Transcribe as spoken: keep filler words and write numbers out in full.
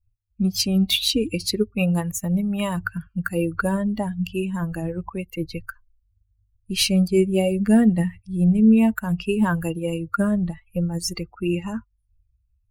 Nikintu ki ekirikwinganisa n'emyaka nka Uganda nk'ihanga ririkwetegyeka? Ishengero rya Uganda riine emyaka nk'ihanga rya Uganda emazire kwiha